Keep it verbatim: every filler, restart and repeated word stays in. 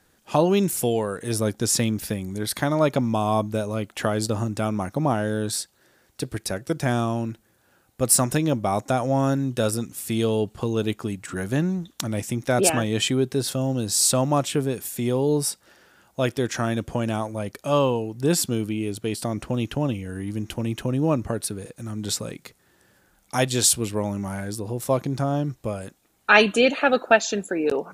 Halloween four is like the same thing. There's kind of like a mob that like tries to hunt down Michael Myers to protect the town, but something about that one doesn't feel politically driven. And I think that's yeah. my issue with this film, is so much of it feels like they're trying to point out like, oh, this movie is based on twenty twenty or even twenty twenty-one parts of it. And I'm just like, I just was rolling my eyes the whole fucking time. But I did have a question for you.